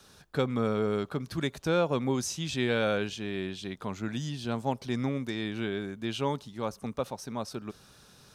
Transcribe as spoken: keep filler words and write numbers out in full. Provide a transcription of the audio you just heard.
Comme, euh, comme tout lecteur, moi aussi, j'ai, euh, j'ai, j'ai, quand je lis, j'invente les noms des, je, des gens qui ne correspondent pas forcément à ceux de l'autre.